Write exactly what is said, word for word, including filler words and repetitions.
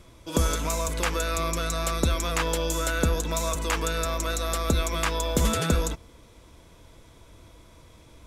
Od mala v tom beháme, naháňame love. Od mala v tom beháme, naháňame love.